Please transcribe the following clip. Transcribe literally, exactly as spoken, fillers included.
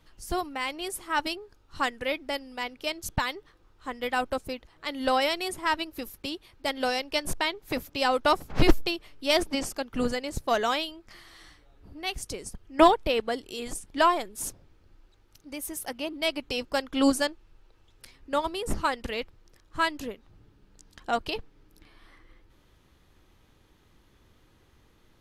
So man is having one hundred, then man can spend one hundred out of it, and lion is having fifty, then lion can spend fifty out of fifty. Yes, this conclusion is following. Next is no table is lions. This is again negative conclusion. No means one hundred, one hundred. Okay.